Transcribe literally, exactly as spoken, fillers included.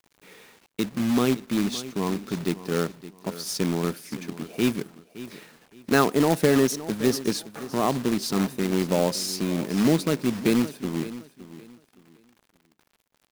it might be a strong predictor of similar future behavior. Now, in all fairness, this is probably something we've all seen and most likely been through